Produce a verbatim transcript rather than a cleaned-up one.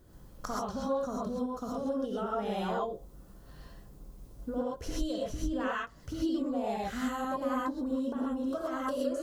ขอโทษขอโทษขอโทษกี่รอบแล้วรถพี่พี่รักพี่ดูแลพาไปร้านทุกวีบางวีก็ลาเอง